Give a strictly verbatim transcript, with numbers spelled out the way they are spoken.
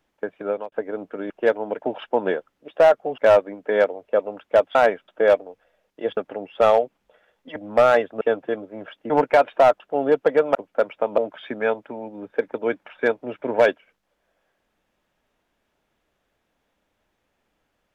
tem sido a nossa grande prioridade, quer no mercado corresponder. Obstáculos, mercado interno, quer no mercado externo, esta promoção, e mais na que temos investido. O mercado está a responder pagando mais. Estamos também a um crescimento de cerca de oito por cento nos proveitos.